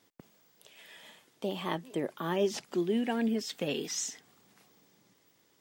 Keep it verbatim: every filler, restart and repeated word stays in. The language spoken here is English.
They have their eyes glued on his face.